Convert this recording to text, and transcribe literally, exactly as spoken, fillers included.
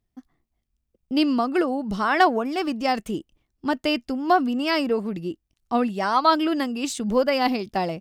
ನಿಮ್ ಮಗ್ಳು ಭಾಳ ಒಳ್ಳೆ ವಿದ್ಯಾರ್ಥಿ ಮತ್ತೆ ತುಂಬಾ ವಿನಯ ಇರೋ ಹುಡ್ಗಿ. ಅವ್ಳು ಯಾವಾಗ್ಲೂ ನಂಗೆ ಶುಭೋದಯ ಹೇಳ್ತಾಳೆ.